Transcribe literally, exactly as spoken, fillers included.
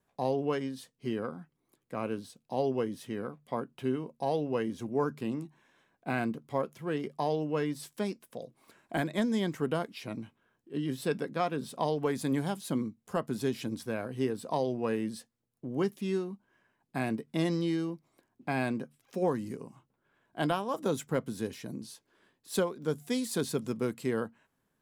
always here. God is always here. Part two, always working. And part three, always faithful. And in the introduction, you said that God is always, and you have some prepositions there. He is always with you and in you and for you. And I love those prepositions. So the thesis of the book here,